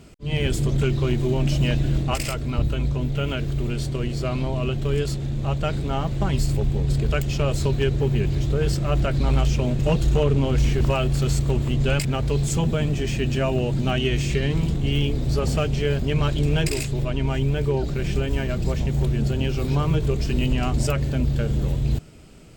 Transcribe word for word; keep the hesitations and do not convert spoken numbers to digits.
Nie jest to tylko i wyłącznie atak na ten kontener, który stoi za mną, ale to jest atak na państwo polskie, tak trzeba sobie powiedzieć. To jest atak na naszą odporność w walce z kowidem, na to, co będzie się działo na jesień i w zasadzie nie ma innego słowa, nie ma innego określenia, jak właśnie powiedzenie, że mamy do czynienia z aktem terroru.